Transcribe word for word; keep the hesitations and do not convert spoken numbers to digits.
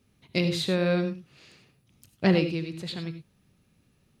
És ö, eléggé vicces, amik